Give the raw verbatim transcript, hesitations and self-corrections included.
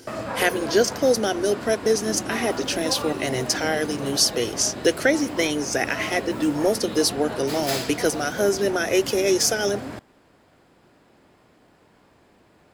Having just closed my meal prep business, I had to transform an entirely new space. The crazy thing is that I had to do most of this work alone because my husband, my A K A Silent